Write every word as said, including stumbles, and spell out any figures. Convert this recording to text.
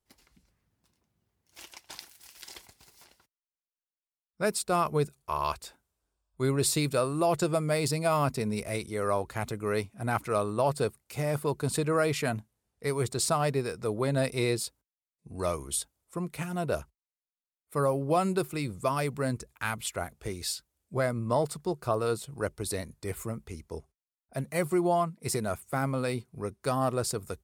Let's start with art. We received a lot of amazing art in the eight-year-old category, and after a lot of careful consideration, it was decided that the winner is Rose from Canada for a wonderfully vibrant abstract piece where multiple colours represent different people, and everyone is in a family regardless of the